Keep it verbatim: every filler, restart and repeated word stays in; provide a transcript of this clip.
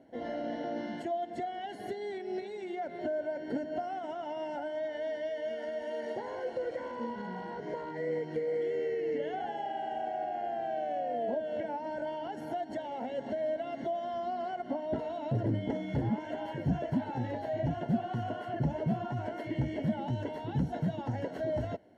जो जैसी नीयत रखता